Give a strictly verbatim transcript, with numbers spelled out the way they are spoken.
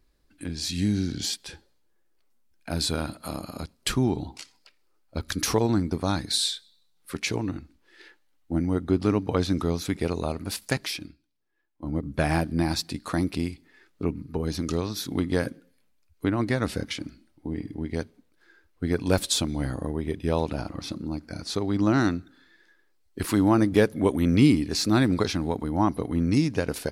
is used as a, a, a tool, a controlling device for children. When we're good little boys and girls, we get a lot of affection. When we're bad, nasty, cranky little boys and girls, we get we don't get affection. We we get we get left somewhere, or we get yelled at, or something like that. So we learn, if we want to get what we need, it's not even a question of what we want, but we need that affection.